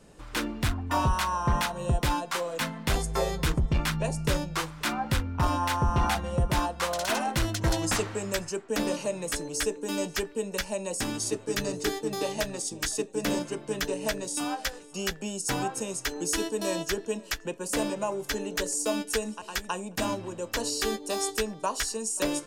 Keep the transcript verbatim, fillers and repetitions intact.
Ah, me a bad boy. Best and do, best and do. Ah, me a bad boy. We sipping and dripping the Hennessy. We sipping and dripping the Hennessy. We sipping and dripping the Hennessy. We sipping and dripping the Hennessy. D B, C B things, we sipping and dripping. Me percent me man will feel it there's something. Are you down with the question? Texting, bashing, sexting.